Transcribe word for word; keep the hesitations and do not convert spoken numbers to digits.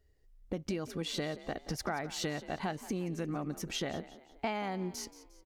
that deals with shit, that describes shit, that has scenes and moments of shit. And